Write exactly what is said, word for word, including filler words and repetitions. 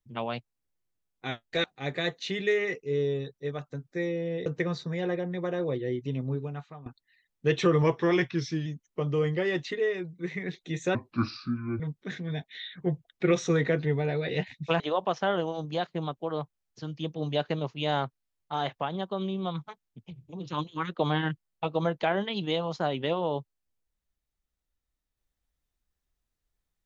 Paraguay. Acá, acá Chile eh, es bastante, bastante consumida la carne paraguaya y tiene muy buena fama. De hecho, lo más probable es que si cuando vengáis a Chile, quizás un, una- un trozo de carne paraguaya. Claro, llegó a pasar en un viaje, me acuerdo, hace un tiempo un viaje me fui a, a España con mi mamá. Fuimos a un lugar a comer, a comer carne y veo, o sea, y veo